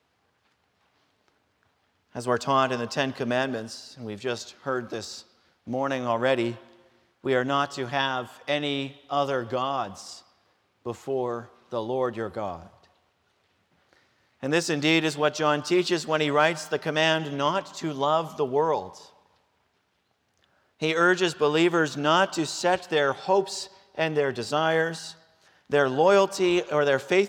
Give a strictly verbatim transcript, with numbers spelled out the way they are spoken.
As we're taught in the Ten Commandments, and we've just heard this morning already, we are not to have any other gods before the Lord your God. And this indeed is what John teaches when he writes the command not to love the world. He urges believers not to set their hopes and their desires, their loyalty or their faith